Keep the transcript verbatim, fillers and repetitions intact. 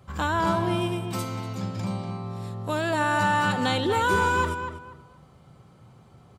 Awit, wala na